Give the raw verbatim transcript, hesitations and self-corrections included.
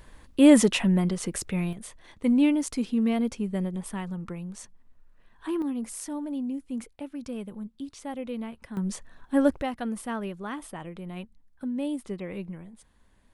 is a tremendous experience, the nearness to humanity that an asylum brings. I am learning so many new things every day that when each Saturday night comes, I look back on the Sally of last Saturday night, amazed at her ignorance.